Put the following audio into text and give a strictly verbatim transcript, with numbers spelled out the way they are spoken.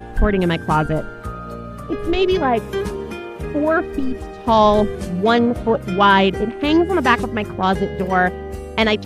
hoarding in my closet. It's maybe like four feet tall, one foot wide. It hangs on the back of my closet door, and I